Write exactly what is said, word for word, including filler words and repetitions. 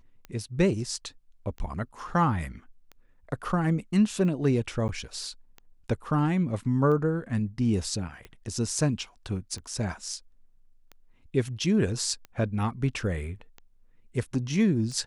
is based upon a crime, a crime infinitely atrocious. The crime of murder and deicide is essential to its success. If Judas had not betrayed, if the Jews